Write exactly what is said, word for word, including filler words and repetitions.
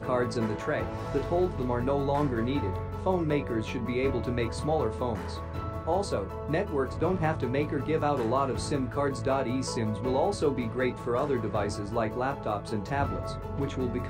cards in the tray that hold them are no longer needed. Phone makers should be able to make smaller phones. Also, networks don't have to make or give out a lot of SIM cards. eSIMs will also be great for other devices like laptops and tablets, which will become